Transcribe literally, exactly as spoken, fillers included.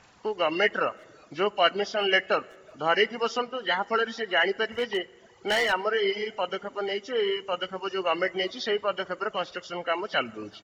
को गवर्नमेंट रो जो permission letter धरेकी बसंतु जहाँ फल से जानीपारे जे नाई आमर ये पदक्षेप नहीं पदक्षेप जो गवर्नमेंट नहीं पदक्षेप कंस्ट्रक्शन काम चल रही।